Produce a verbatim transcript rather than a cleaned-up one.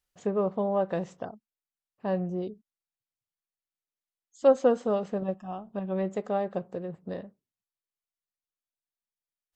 すごいほんわかした感じ。そうそうそう、背中。なんかめっちゃ可愛かったですね。